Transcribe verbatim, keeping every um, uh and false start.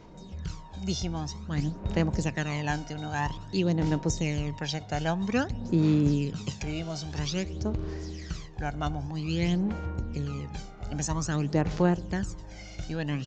Dijimos, bueno, tenemos que sacar adelante un hogar. Y bueno, me puse el proyecto al hombro y escribimos un proyecto, lo armamos muy bien, eh, empezamos a golpear puertas y bueno,